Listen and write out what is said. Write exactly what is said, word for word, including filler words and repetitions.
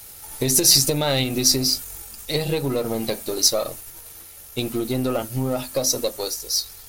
Este sistema de índices es regularmente actualizado, incluyendo las nuevas casas de apuestas.